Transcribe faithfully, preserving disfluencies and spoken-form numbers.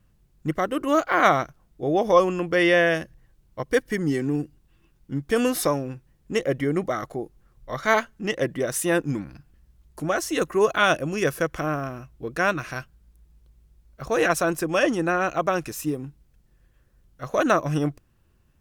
Nipa dodoɔ a wɔwɔ hɔ no bɛyɛ ɔpepe mmienu, mpem nson ne aduonu baako, ɔha ne aduasa num. Kumasi yɛ kuro a ɛmu yɛ fɛ paa wɔ Ghana ha. Ɛhɔ yɛ Asantehene nyinaa abankɛseɛ mu. Ɛhɔ na ɔhen